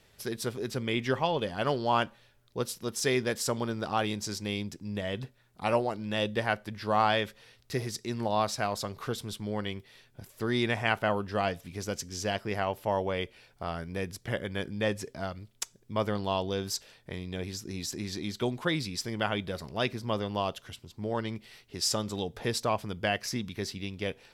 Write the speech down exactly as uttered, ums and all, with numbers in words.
It's, it's a it's a major holiday. I don't want let's let's say that someone in the audience is named Ned. I don't want Ned to have to drive to his in-laws' house on Christmas morning, a three and a half hour drive, because that's exactly how far away uh, Ned's Ned's um, mother-in-law lives. And you know he's he's he's he's going crazy. He's thinking about how he doesn't like his mother-in-law. It's Christmas morning. His son's a little pissed off in the back seat because he didn't get